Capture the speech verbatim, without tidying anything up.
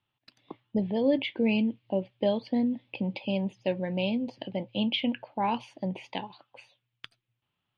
The village green of Bilton contains the remains of an ancient cross and stocks.